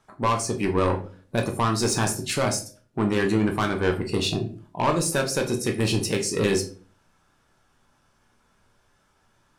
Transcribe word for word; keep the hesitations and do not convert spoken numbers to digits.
box, if you will, that the pharmacist has to trust when they are doing the final verification. All the steps that the technician takes is